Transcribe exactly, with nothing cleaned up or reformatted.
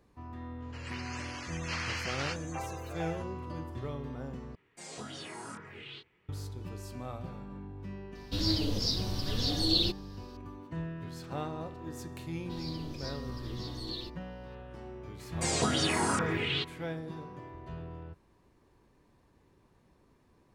Signs are filled with romance, most of a smile, whose heart is a keening melody, whose heart is a faint trail.